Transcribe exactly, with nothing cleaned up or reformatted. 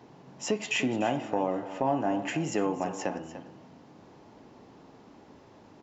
six three nine four four nine three zero one seven.